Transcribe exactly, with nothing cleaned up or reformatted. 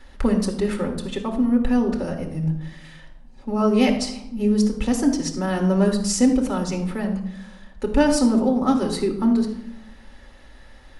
points of difference which had often repelled her in him, while yet he was the pleasantest man, the most sympathizing friend, the person of all others who under